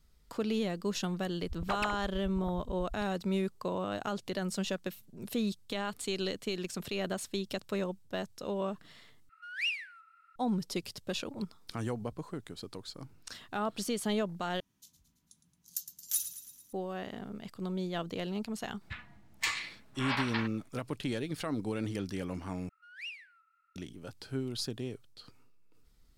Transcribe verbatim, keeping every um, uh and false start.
kollegor som väldigt varm och, och ödmjuk och alltid den som köper fika till, till liksom fredagsfikat på jobbet och omtyckt person. Han jobbar på sjukhuset också. Ja, precis. Han jobbar på eh, ekonomiavdelningen kan man säga. I din rapportering framgår en hel del om hans livet. Hur ser det ut?